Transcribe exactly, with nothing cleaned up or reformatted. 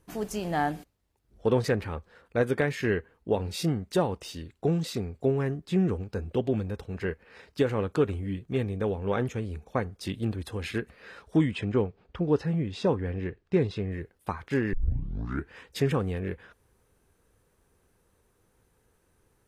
副技能。活动现场，来自该市网信、教体、工信、公安、金融等多部门的同志介绍了各领域面临的网络安全隐患及应对措施，呼吁群众通过参与校园日、电信日、法治日、青少年日、